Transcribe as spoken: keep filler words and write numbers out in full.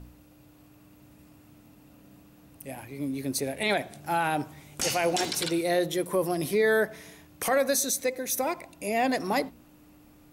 Yeah, you can, you can see that. Anyway, um, if I went to the edge equivalent here, part of this is thicker stock, and it might